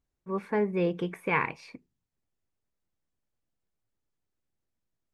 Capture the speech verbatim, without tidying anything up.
Vou fazer, o que que você acha?